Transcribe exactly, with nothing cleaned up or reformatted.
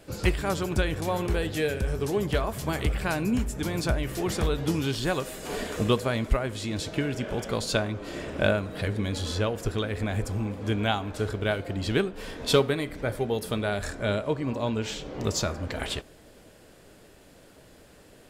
Ik ga zo meteen gewoon een beetje het rondje af, maar ik ga niet de mensen aan je voorstellen, dat doen ze zelf. Omdat wij een privacy en security podcast zijn, uh, geven de mensen zelf de gelegenheid om de naam te gebruiken die ze willen. Zo ben ik bijvoorbeeld vandaag uh, ook iemand anders, dat staat op mijn kaartje.